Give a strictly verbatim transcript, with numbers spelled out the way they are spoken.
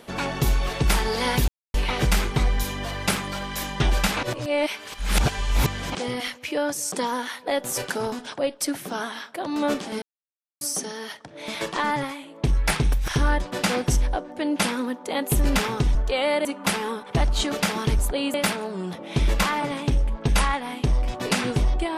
Yeah, yeah, pure star, let's go way too far. Come on, closer. I like hard looks, up and down, we're dancing on. Get it down, got you on it, sleaze it on. I like, I like, you got